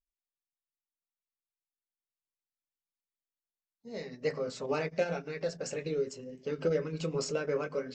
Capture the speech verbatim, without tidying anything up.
হ্যাঁ দেখো, সবার একটা রান্নার একটা স্পেশালিটি রয়েছে। কেউ কেউ এমন কিছু মশলা ব্যবহার করেন